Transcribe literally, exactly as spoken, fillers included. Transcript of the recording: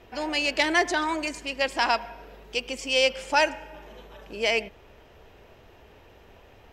तो मैं ये कहना चाहूँगी स्पीकर साहब कि किसी एक फ़र्द या एक